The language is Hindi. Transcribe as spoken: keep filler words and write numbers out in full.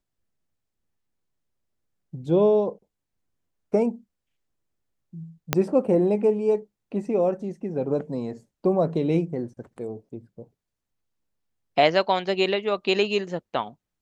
जो कहीं, जिसको खेलने के लिए किसी और चीज की जरूरत नहीं है, तुम अकेले ही खेल सकते हो उस चीज को। ऐसा कौन सा खेल है जो अकेले ही खेल सकता हूँ?